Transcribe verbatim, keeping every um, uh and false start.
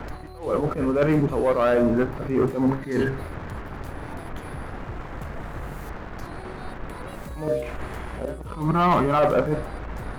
هو ممكن المدرب يطوره عادي، لسه في قدامه كتير. ممكن هياخد خبرة ويلعب أساسي.